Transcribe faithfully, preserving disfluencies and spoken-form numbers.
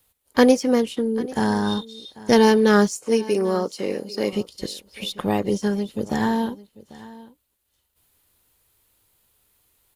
I need to mention uh, that I'm not sleeping well too, so if you could just prescribe me something for that.